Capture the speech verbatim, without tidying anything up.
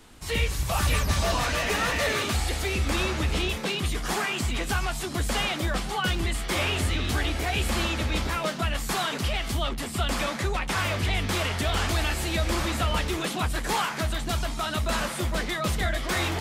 She's fucking funny! Defeat me with heat beams, you're crazy! Cause I'm a Super Saiyan, you're a flying Miss Daisy! You're pretty pasty to be powered by the sun! You can't float to Son Goku, I Kaio can't get it done! When I see your movies, all I do is watch the clock! Cause there's nothing fun about a superhero scared of green!